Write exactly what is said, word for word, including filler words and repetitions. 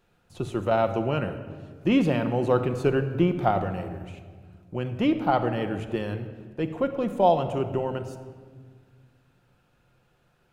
to survive the winter. These animals are considered deep hibernators. When deep hibernators den, they quickly fall into a dormant